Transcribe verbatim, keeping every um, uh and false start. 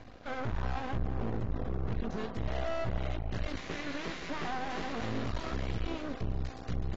Today, this is a morning.